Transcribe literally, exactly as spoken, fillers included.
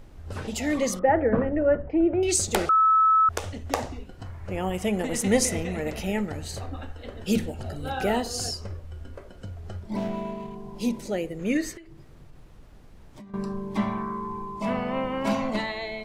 He turned his bedroom into a T V studio. The only thing that was missing were the cameras. He'd welcome the guests. He'd play the music.